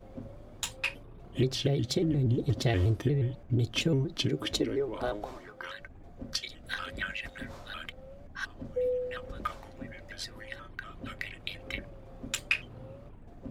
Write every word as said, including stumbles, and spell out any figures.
Licha icyenda cyane nk'ibiri nicyo kiri ku kiraro y'ubuhango mu Uganda kiri ahanyanje na rubari hamwe n'amagambo y'ibimeze wihanga bagana ente